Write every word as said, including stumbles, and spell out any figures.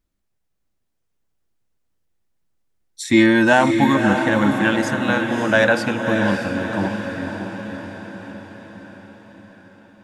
Sí, da un poco de flojera, pero al final esa es la, como la gracia del Pokémon también, como